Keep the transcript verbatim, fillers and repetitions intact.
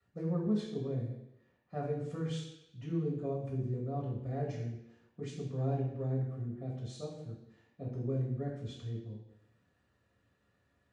They were whisked away, having first duly gone through the amount of badgering which the bride and bridegroom have to suffer at the wedding breakfast table.